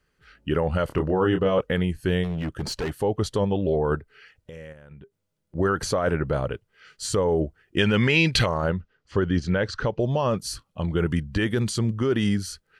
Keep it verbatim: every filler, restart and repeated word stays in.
You don't have to worry about anything. You can stay focused on the Lord, and we're excited about it. So in the meantime, for these next couple months, I'm going to be digging some goodies